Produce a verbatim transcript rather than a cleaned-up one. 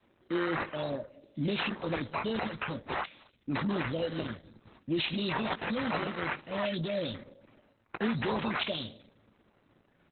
is uh, mission of a present tense, which means right now, which means this closing is ongoing. It doesn't stop.